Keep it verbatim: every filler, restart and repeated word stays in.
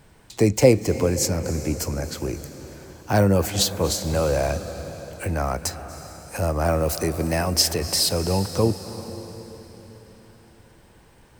They taped it, but it's not going to be till next week. I don't know if you're supposed to know that or not. Um, I don't know if they've announced it, so don't go